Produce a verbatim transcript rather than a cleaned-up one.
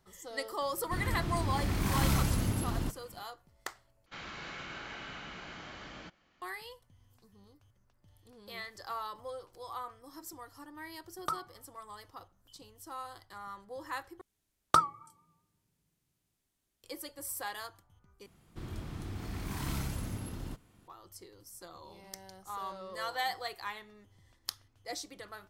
So Nicole, so we're gonna have more Lollipop Chainsaw episodes up. Mari? Mm-hmm. Mm-hmm. And um, we'll we'll um we'll have some more Katamari episodes up and some more Lollipop Chainsaw. Um, we'll have people. It's like the setup. It wild too. So yeah. So um, now that like I'm, that should be done by